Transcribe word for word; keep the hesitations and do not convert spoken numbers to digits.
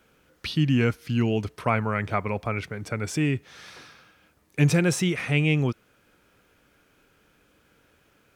P D F-fueled primer on capital punishment in Tennessee. In Tennessee, hanging was